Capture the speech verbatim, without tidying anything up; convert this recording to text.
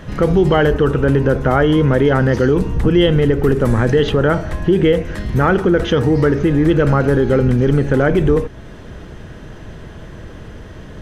ಕಬ್ಬು ಬಾಳೆ ತೋಟದಲ್ಲಿದ್ದ ತಾಯಿ ಮರಿ ಆನೆಗಳು, ಹುಲಿಯ ಮೇಲೆ ಕುಳಿತ ಮಹದೇಶ್ವರ, ಹೀಗೆ ನಾಲ್ಕು ಲಕ್ಷ ಹೂ ಬಳಸಿ ವಿವಿಧ ಮಾದರಿಗಳನ್ನು ನಿರ್ಮಿಸಲಾಗಿದ್ದು